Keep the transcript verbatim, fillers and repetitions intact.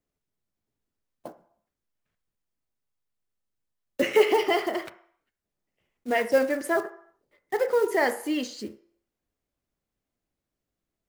Mas foi um filme, sabe, sabe quando você assiste?